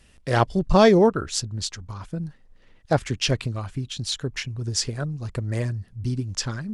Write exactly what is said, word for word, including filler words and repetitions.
"Apple pie order," said Mister Boffin, after checking off each inscription with his hand like a man beating time.